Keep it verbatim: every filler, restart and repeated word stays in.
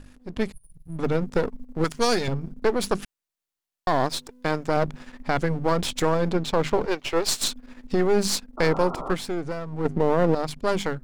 it became evident that with William it was the first lost, and that, having once joined in social interests, he was able to pursue them with more or less pleasure.